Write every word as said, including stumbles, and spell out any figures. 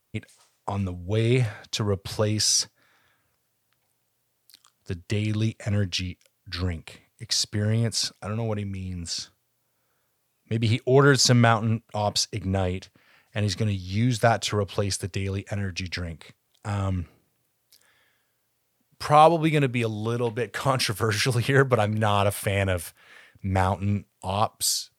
on the way to replace the daily energy drink experience. I don't know what he means. Maybe he ordered some Mountain Ops Ignite and he's going to use that to replace the daily energy drink. Um, probably going to be a little bit controversial here, but I'm not a fan of Mountain Ops